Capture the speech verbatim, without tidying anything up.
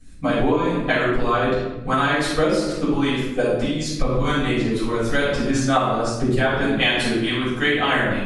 My boy, I replied, when I expressed the belief that these Papuan natives were a threat to his nautilus, the captain answered me with great irony.